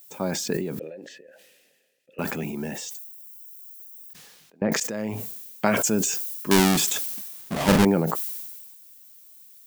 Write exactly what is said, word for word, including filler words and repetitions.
entire city of Valencia. But luckily he missed. The next day, battered, bruised, and hobbling on a